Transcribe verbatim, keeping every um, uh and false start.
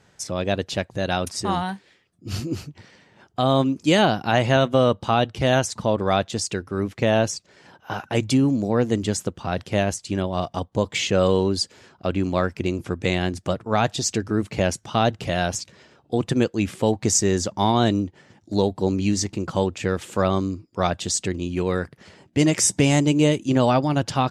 So I got to check that out soon. um, yeah, I have a podcast called Rochester Groovecast. Uh, I do more than just the podcast. You know, I'll, I'll book shows. I'll do marketing for bands. But Rochester Groovecast podcast ultimately focuses on local music and culture from Rochester, New York. Been expanding it. You know, I want to talk